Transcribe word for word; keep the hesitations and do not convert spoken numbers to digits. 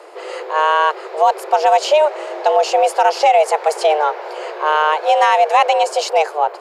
вод споживачів, тому що місто розширюється постійно, і на відведення стічних вод.